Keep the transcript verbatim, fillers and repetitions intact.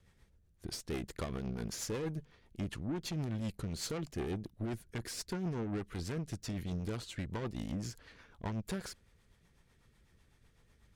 The state government said it routinely consulted with external representative industry bodies on tax